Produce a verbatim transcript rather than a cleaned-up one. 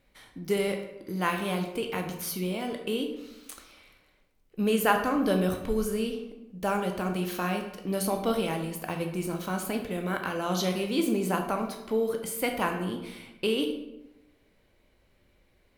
de la réalité habituelle et mes attentes de me reposer dans le temps des fêtes ne sont pas réalistes avec des enfants simplement. Alors, je révise mes attentes pour cette année et